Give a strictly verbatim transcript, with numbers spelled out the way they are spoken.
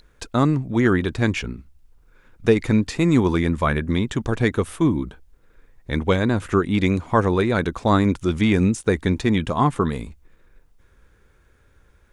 unwearied attention. They continually invited me to partake of food, and when, after eating heartily, I declined the viands they continued to offer me,